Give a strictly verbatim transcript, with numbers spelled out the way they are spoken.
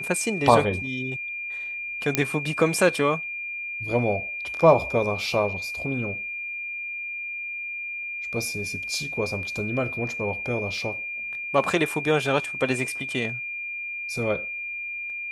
me fascine les gens Pareil, qui, qui ont des phobies comme ça, tu vois. vraiment. Tu peux pas avoir peur d'un chat, genre c'est trop mignon. Je sais pas, c'est c'est petit quoi, c'est un petit animal, comment tu peux avoir peur d'un chat? Bah après, les phobies en général, tu peux pas les expliquer. C'est vrai.